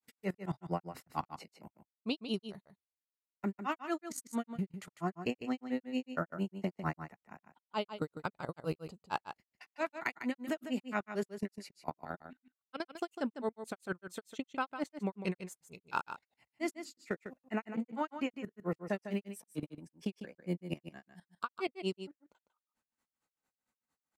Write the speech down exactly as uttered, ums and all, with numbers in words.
give a whole lot of thought to. Me either. I'm not really someone who's drawn to alien movies or anything like that. I agree. I relate to that. However, I know that we have listeners who are. Honestly, the more sort of searching about this, more interesting. This is true, and I have no idea that there were so many meetings here in Indiana. I did maybe.